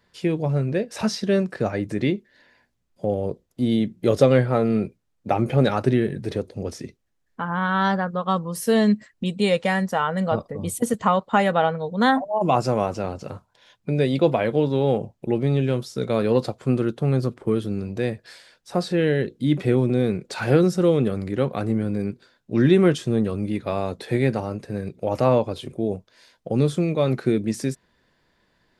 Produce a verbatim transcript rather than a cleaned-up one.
키우고 하는데 사실은 그 아이들이 어, 이 여장을 한 남편의 아들들이었던 거지. 아, 나 너가 무슨 미디 얘기하는지 아는 것 아, 같아. 어. 미세스 다우파이어 말하는 거구나? 어, 맞아, 맞아, 맞아. 근데 이거 말고도 로빈 윌리엄스가 여러 작품들을 통해서 보여줬는데 사실 이 배우는 자연스러운 연기력 아니면은 울림을 주는 연기가 되게 나한테는 와닿아가지고 어느 순간 그 미스